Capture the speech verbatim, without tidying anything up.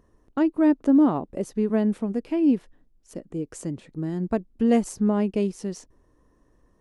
"I grabbed them up as we ran from the cave," said the eccentric man, "but bless my gaiters!"